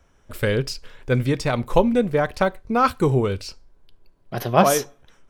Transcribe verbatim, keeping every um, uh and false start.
fällt, dann wird er am kommenden Werktag nachgeholt. Warte, was? Weil,